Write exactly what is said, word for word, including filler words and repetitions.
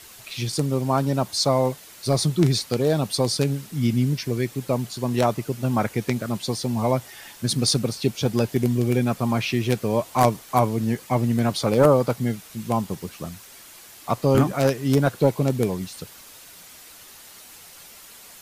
Takže jsem normálně napsal, vzal jsem tu historii a napsal jsem jiným člověku tam, co tam dělá tyko ten marketing a napsal jsem mu, hele, my jsme se prostě před lety domluvili na Tamaši, že to a, a, oni, a oni mi napsali, jo, jo, tak my vám to pošlem. A to no. A jinak to jako nebylo, víš co.